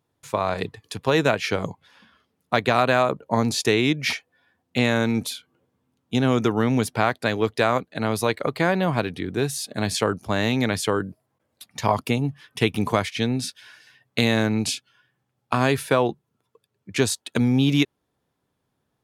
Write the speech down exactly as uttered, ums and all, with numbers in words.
to play that show. I got out on stage and, you know, the room was packed. I looked out and I was like, okay, I know how to do this. And I started playing and I started talking, taking questions. And I felt just immediate